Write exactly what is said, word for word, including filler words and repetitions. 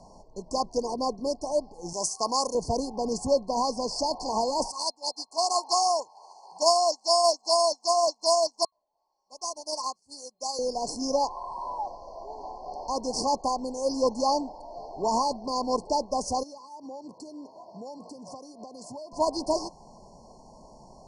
الكابتن عماد متعب اذا استمر فريق بني سويف بهذا الشكل هيصعد. ودي كوره وجول جول جول جول جول جول جول. بدأنا نلعب في الدقائق الأخيرة. ادي خطأ من إليو ديانج وهجمة مرتدة سريعة. ممكن ممكن فريق بني سويف ودي